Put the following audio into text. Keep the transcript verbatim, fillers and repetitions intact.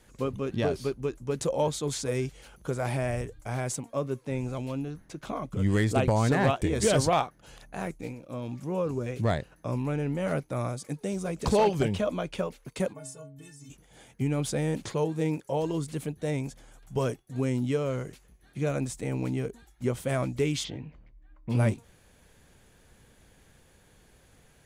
But but, yes. but but but but to also say, because I had I had some other things I wanted to conquer. You raised like the bar in acting. Yeah, yes. Ciroc, acting, um, Broadway, right, um, running marathons and things like that. Clothing. So I, I kept my kept kept myself busy. You know what I'm saying? Clothing, all those different things. But when you're, you gotta understand when your your foundation, mm-hmm. like.